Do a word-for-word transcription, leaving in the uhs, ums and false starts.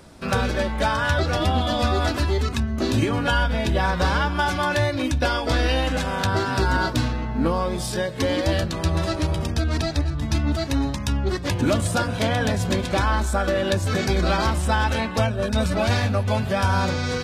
De cabrón y una bella dama morenita güera, no dice que no. Los Ángeles, mi casa, del este mi raza, recuerden, no es bueno confiar.